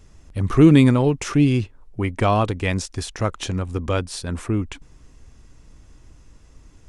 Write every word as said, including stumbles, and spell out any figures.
In pruning an old tree, we guard against destruction of the buds and fruit.